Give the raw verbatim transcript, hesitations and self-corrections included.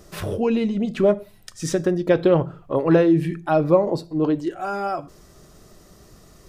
frôler limite, tu vois. Si cet indicateur, on l'avait vu avant, on aurait dit « Ah !»